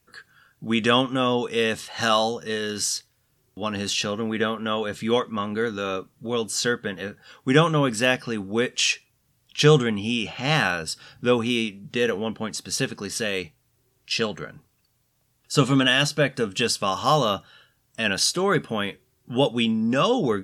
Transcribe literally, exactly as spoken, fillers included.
We don't know if Hel is one of his children. We don't know if Jortmungr, the world serpent, if, we don't know exactly which children he has, though he did at one point specifically say children. So from an aspect of just Valhalla and a story point, what we know we're